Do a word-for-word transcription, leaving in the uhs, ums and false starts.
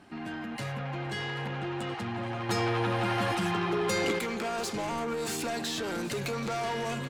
Looking past my reflection, thinking about what